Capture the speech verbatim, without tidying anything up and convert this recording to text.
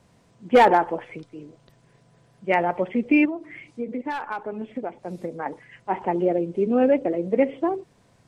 ya da positivo. Ya da positivo y empieza a ponerse bastante mal. Hasta el día veintinueve que la ingresan